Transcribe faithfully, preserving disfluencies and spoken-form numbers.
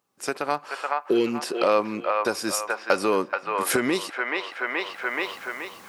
et cetera. Und ähm, das ist also für mich, für mich, für mich, für mich, für mich,